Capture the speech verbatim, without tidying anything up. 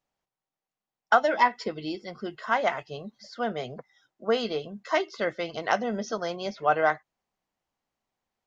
Other activities include kayaking, swimming, wading, kite surfing, and other miscellaneous water activities.